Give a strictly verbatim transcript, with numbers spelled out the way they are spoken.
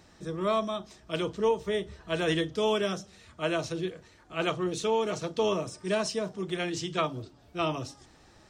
este programa, a los profes, a las directoras, a las, a las profesoras, a todas. Gracias porque la necesitamos. Nada más.